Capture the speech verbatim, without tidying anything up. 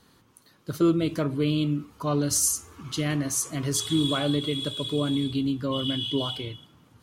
The filmmaker Wayne Coles-Janess and his crew violated the Papua New Guinea government blockade.